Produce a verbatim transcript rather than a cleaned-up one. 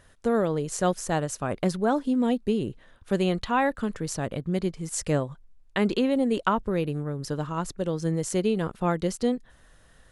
Thoroughly self-satisfied, as well he might be, for the entire countryside admitted his skill, and even in the operating rooms of the hospitals in the city not far distant,